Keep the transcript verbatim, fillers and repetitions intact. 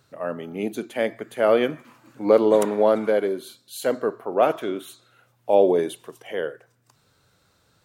The Army needs a tank battalion, let alone one that is semper paratus, always prepared.